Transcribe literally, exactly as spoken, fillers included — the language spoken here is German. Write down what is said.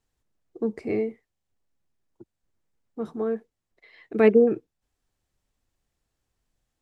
Okay, mach mal. Bei dem,